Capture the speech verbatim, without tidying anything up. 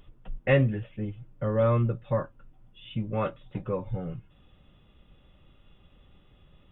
endlessly around the park. She wants to go home.